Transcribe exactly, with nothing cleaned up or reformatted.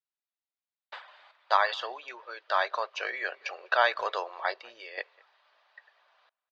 大嫂要去大角咀洋松街嗰度買啲嘢